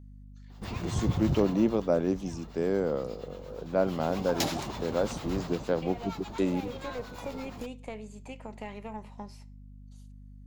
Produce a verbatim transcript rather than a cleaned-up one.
Je suis plutôt libre d'aller visiter, heu, l'Allemagne, d'aller visiter la Suisse, de faire beaucoup de pays. Quel était le premier pays que tu as visité quand tu es arrivé en France?